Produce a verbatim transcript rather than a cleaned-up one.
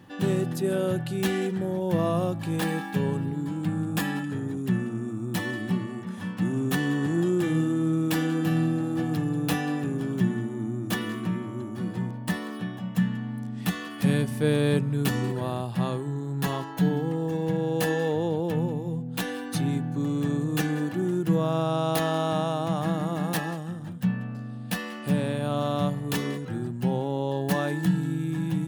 Netiaki moa ke tonu He whenua haumako Tipururua He ahuru mo wai